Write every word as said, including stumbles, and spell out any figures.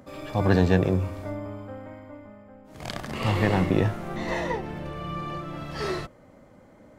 soal perjanjian ini. Maafin Abi ya.